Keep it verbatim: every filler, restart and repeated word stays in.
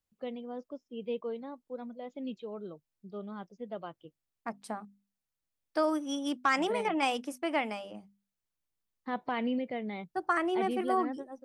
करने के बाद उसको सीधे कोई ना पूरा मतलब ऐसे निचोड़ लो, दोनों हाथों से दबा के। अच्छा, तो ये, ये पानी में ब्रेड। करना है, किस पे करना है ये? हाँ पानी में करना है। तो पानी में फिर अजीब वो लगा ना थोड़ा।